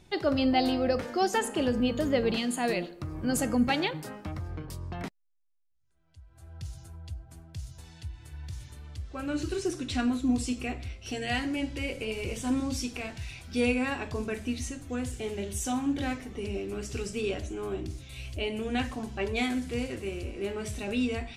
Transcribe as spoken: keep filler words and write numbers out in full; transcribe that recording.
Recomienda el libro Cosas que los nietos deberían saber. ¿Nos acompaña? Cuando nosotros escuchamos música, generalmente eh, esa música llega a convertirse pues en el soundtrack de nuestros días, ¿no? en, en un acompañante de, de nuestra vida.